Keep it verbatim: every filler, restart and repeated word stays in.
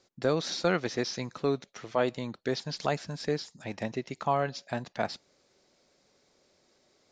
Those services include providing business licenses, identity cards, and passports.